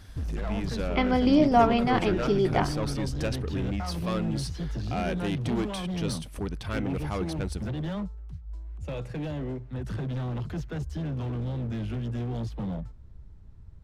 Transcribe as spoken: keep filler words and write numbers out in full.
These, uh, Emily, Lorena, and Kilida. Celsius desperately needs funds. Uh, they do it just for the timing of how expensive. Ça va très bien et vous? Mais très bien. Alors que se passe-t-il dans le monde des jeux vidéo en ce moment?